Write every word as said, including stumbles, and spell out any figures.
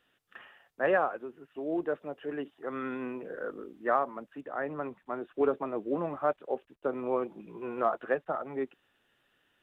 Naja, also es ist so, dass natürlich, ähm, äh, ja, man zieht ein, man, man ist froh, dass man eine Wohnung hat. Oft ist dann nur eine Adresse angegeben.